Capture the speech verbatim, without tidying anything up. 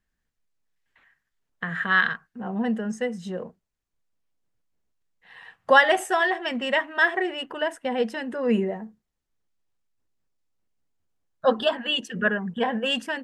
Ajá, vamos entonces yo. ¿Cuáles son las mentiras más ridículas que has hecho en tu vida? O que has dicho, perdón, que has dicho en